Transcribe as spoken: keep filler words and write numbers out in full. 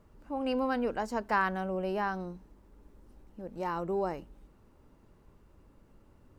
พรุ่งนี้เมื่อมันหยุดราชการนะรู้หรือยังหยุดยาวด้วย